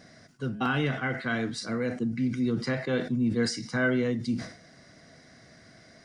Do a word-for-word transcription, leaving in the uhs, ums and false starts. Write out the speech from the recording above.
The Baia archives are at the Biblioteca Universitaria de